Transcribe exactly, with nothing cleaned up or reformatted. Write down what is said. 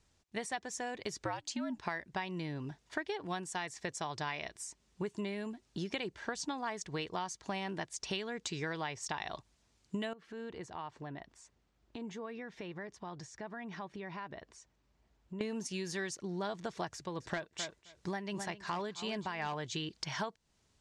This episode is brought to you in part by Noom. Forget one-size-fits-all diets. With Noom, you get a personalized weight loss plan that's tailored to your lifestyle. No food is off limits. Enjoy your favorites while discovering healthier habits. Noom's users love the flexible approach, blending psychology and biology to help